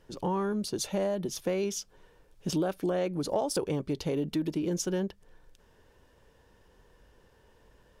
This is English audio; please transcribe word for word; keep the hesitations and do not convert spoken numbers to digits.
His arms, his head, his face. His left leg was also amputated due to the incident.